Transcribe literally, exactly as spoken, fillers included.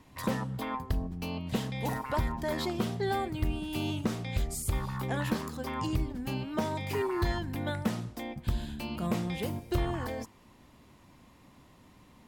pour partager l'ennui. Si un jour il me manque une main, quand j'ai besoin